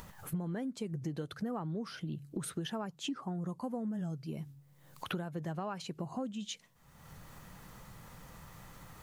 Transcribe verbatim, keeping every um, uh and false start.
W momencie, gdy dotknęła muszli, usłyszała cichą, rockową melodię, która wydawała się pochodzić